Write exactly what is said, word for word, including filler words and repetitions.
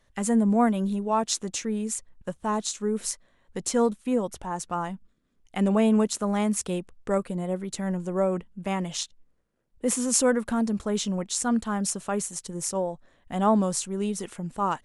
As in the morning he watched the trees, the thatched roofs, the tilled fields pass by, and the way in which the landscape, broken at every turn of the road, vanished. This is a sort of contemplation which sometimes suffices to the soul, and almost relieves it from thought.